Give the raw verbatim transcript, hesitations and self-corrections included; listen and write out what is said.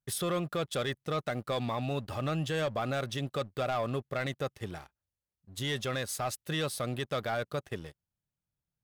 କିଶୋରଙ୍କ ଚରିତ୍ର ତାଙ୍କ ମାମୁଁ ଧନଞ୍ଜୟ ବାନାର୍ଜୀଙ୍କ ଦ୍ୱାରା ଅନୁପ୍ରାଣିତ ଥିଲା, ଯିଏ ଜଣେ ଶାସ୍ତ୍ରୀୟ ସଙ୍ଗୀତ ଗାୟକ ଥିଲେ ।